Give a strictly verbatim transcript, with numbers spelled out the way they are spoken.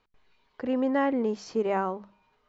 криминальный сериал